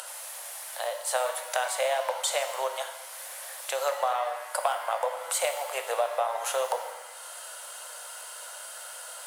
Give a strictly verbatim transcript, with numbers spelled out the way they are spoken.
Đấy, sau chúng ta sẽ bấm xem luôn nhé. Trường hợp mà các bạn mà bấm xem không kịp thì bạn vào hồ sơ bấm